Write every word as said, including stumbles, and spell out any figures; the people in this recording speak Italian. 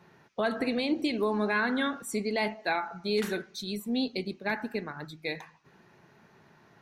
O altrimenti l'uomo ragno si diletta di esorcismi e di pratiche magiche.